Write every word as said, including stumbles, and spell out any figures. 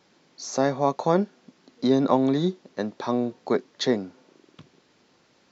Sai Hua Kuan Ian Ong Li and Pang Guek Cheng